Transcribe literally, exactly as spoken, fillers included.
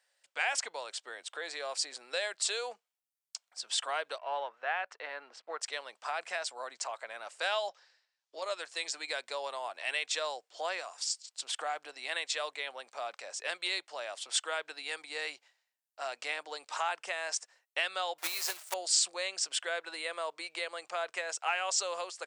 basketball experience. Crazy offseason there, too. Subscribe to all of that and the Sports Gambling Podcast. We're already talking N F L. What other things that we got going on? N H L playoffs. Subscribe to the N H L Gambling Podcast. N B A playoffs. Subscribe to the N B A uh, Gambling Podcast. M L B's in full swing. Subscribe to the M L B Gambling Podcast. I also host the